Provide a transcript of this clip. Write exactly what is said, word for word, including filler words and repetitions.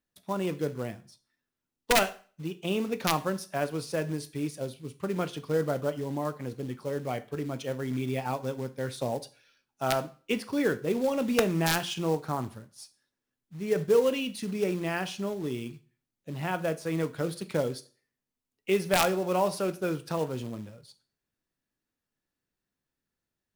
plenty of good brands. But the aim of the conference, as was said in this piece, as was pretty much declared by Brett Yormark and has been declared by pretty much every media outlet with their salt, uh, it's clear they want to be a national conference. The ability to be a national league and have that, say, you know, coast to coast is valuable, but also it's those television windows.